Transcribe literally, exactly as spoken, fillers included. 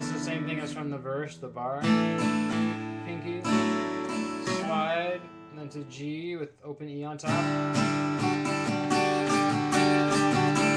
It's the same thing as from the verse, the bar. Pinky, slide, and then to G with open E on top.